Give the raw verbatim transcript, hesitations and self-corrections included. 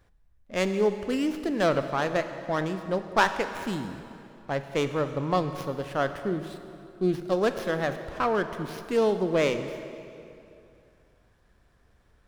And you'll please to notify that Corny's no quack at sea, by favor of the monks of the Chartreuse, whose elixir has power to still the waves.